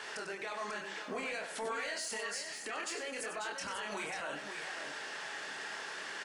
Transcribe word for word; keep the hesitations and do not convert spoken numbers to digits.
to the government. We, uh, for instance, don't you think it's about time we had a